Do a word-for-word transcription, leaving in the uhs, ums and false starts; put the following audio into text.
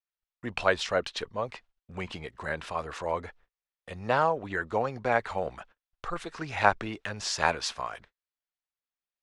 replied Striped Chipmunk, winking at Grandfather Frog. "And now we are going back home, perfectly happy and satisfied."